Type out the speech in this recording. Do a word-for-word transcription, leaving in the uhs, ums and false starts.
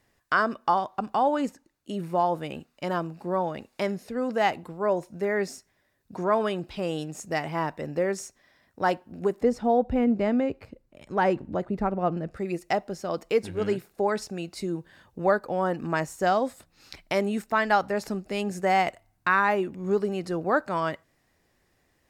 I'm all, I'm always evolving and I'm growing. And through that growth, there's growing pains that happen. There's like with this whole pandemic, like, like we talked about in the previous episodes, it's mm-hmm. really forced me to work on myself. And you find out there's some things that I really need to work on.